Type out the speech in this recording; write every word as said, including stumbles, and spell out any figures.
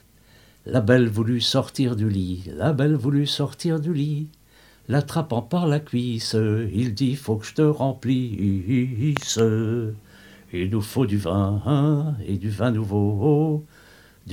La belle voulut sortir du lit, la belle voulut sortir du lit. L'attrapant par la cuisse, il dit « faut que je te remplisse. Il nous faut du vin, et du vin nouveau. »